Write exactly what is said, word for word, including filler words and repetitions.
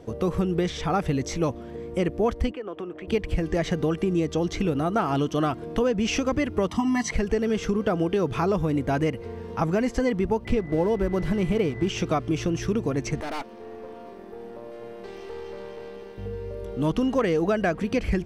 তখন বেশ সাড়া ফেলেছিল। এরপর থেকে নতুন ক্রিকেট খেলতে আসা দলটি নিয়ে চলছিল নানা আলোচনা। তবে বিশ্বকাপের প্রথম ম্যাচ খেলতে নেমে শুরুটা মোটেও ভালো হয়নি তাদের। আফগানিস্তানের বিপক্ষে বড় ব্যবধানে হেরে বিশ্বকাপ মিশন শুরু করেছে তারা। নতুন করে উগান্ডা ক্রিকেট খেলতে